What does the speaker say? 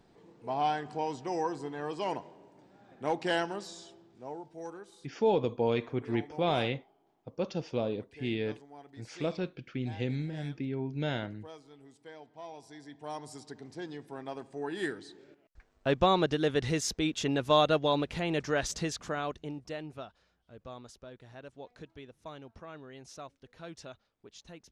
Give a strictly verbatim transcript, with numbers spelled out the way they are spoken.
behind closed doors in Arizona. No cameras, no reporters. Before the boy could reply, a butterfly appeared and fluttered between him and the old man. The president whose failed policies he promises to continue for another four years. Obama delivered his speech in Nevada while McCain addressed his crowd in Denver. Obama spoke ahead of what could be the final primary in South Dakota, which takes